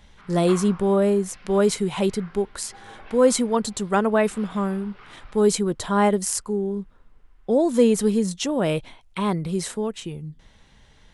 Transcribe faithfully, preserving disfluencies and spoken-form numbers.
Lazy boys, boys who hated books, boys who wanted to run away from home, boys who were tired of school. All these were his joy and his fortune.